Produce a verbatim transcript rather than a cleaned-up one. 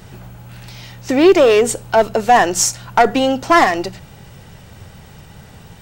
Three days of events are being planned